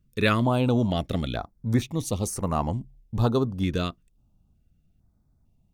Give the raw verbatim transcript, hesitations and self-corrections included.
രാമായണവും മാത്രമല്ല, വിഷ്ണു സഹസ്രനാമം, ഭഗവദ്ഗീത